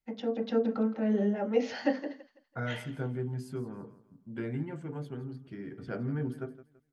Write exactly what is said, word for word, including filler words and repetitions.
Cachó, cachó que contra la mesa. Ah, sí, también eso. De niño fue más o menos que, o sea, a mí me gusta.